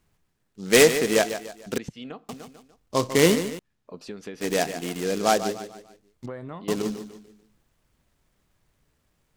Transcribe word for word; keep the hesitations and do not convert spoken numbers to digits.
B sería ricino. Ok. Opción C sería lirio del valle. Bueno. Y el último.